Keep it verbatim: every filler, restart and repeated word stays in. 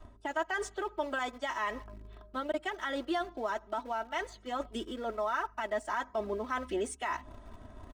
Catatan Struk Pembelanjaan memberikan alibi yang kuat bahwa Mansfield di Illinois pada saat pembunuhan Villisca.